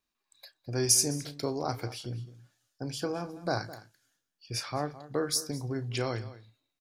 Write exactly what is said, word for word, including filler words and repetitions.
They seemed to laugh at him, and he laughed back, his heart bursting with joy.